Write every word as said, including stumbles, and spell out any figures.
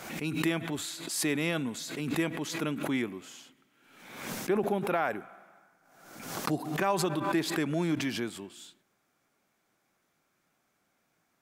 em tempos serenos, em tempos tranquilos. Pelo contrário, por causa do testemunho de Jesus.